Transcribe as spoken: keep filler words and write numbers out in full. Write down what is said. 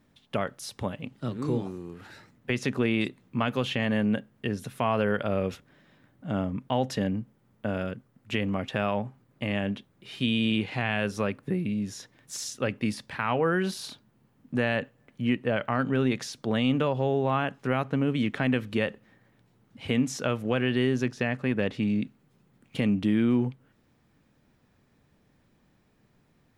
darts playing. Oh, cool. Ooh. Basically, Michael Shannon is the father of um, Alton, uh, Jane Martell, and he has like these like these powers that you that aren't really explained a whole lot throughout the movie. You kind of get hints of what it is exactly that he can do.